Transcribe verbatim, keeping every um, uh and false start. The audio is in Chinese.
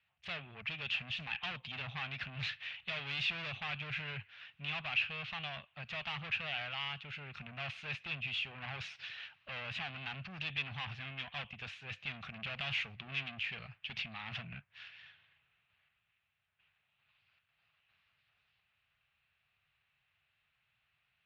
在我这个城市买奥迪的话，你可能要维修的话，就是你要把车放到呃叫大货车来拉，就是可能到 四 S 店去修，然后呃像我们南部这边的话，好像没有奥迪的 四 S 店，可能就要到首都那边去了，就挺麻烦的。